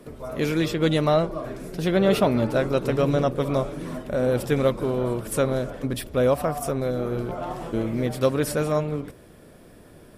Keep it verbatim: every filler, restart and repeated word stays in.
Jeżeli się go nie ma, to się go nie osiągnie, tak? Dlatego my na pewno w tym roku chcemy być w play-offach, chcemy mieć dobry sezon.